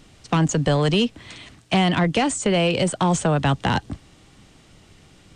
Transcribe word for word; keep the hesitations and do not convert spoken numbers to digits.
responsibility. And our guest today is also about that.